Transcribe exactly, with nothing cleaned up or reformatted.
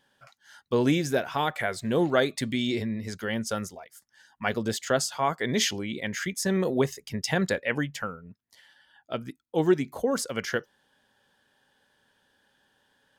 believes that Hawk has no right to be in his grandson's life. Michael distrusts Hawk initially and treats him with contempt at every turn. Of the, over the course of a trip,